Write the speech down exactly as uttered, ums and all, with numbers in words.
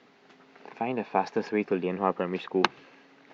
find the fastest way to Lianhua Primary School